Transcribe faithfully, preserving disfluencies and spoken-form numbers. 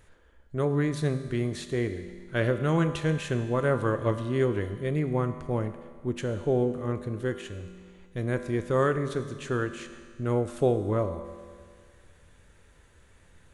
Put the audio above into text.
No reason being stated, I have no intention whatever of yielding any one point which I hold on conviction, and that the authorities of the Church know full well.